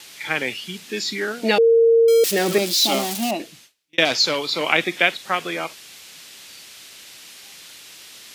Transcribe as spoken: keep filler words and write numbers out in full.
kind of heat this year. No, no big summer so, hit. Yeah, so so I think that's probably up.